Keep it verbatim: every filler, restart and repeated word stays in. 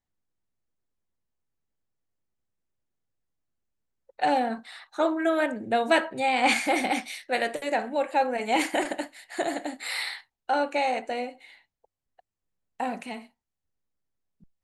Ờ, không luôn, đấu vật nha. Vậy là tôi thắng một không rồi nhá. Ô kê, tôi ô kê.